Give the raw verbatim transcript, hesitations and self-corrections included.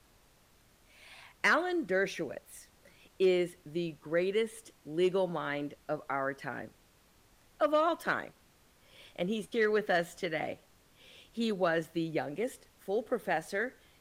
Alan Dershowitz is the greatest legal mind of our time, of all time. And he's here with us today. He was the youngest full professor